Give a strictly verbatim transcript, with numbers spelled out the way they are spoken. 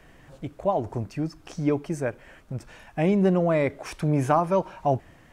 e qual conteúdo que eu quiser. Portanto, ainda não é customizável ao